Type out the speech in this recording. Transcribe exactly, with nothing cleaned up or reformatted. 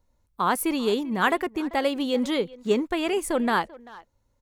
ஆசிரியை நாடகத்தின் தலைவி என்று என் பெயரை சொன்னார்.